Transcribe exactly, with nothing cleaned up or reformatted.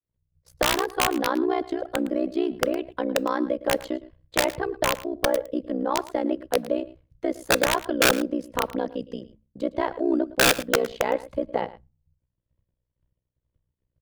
सतारां सौ नानुए च अंग्रेजी ग्रेट अंडमान दे कच्छ चैठम टापू पर इक नौसैनिक अड्डे ते स'जा कालोनी दी स्थापना कीती, जित्थै हून पोर्ट ब्लेयर शैह्‌र स्थित ऐ।